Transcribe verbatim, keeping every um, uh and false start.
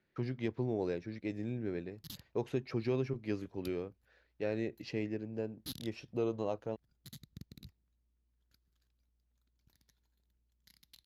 Çocuk yapılmamalı yani. Çocuk edinilmemeli. Yoksa çocuğa da çok yazık oluyor. Yani şeylerinden, yaşıtlarından, akran